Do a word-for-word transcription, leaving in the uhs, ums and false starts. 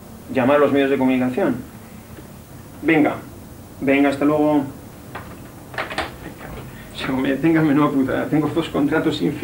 Llamar a los medios de comunicación. Venga, venga, hasta luego. Se me tenga menuda puta. Tengo dos contratos sin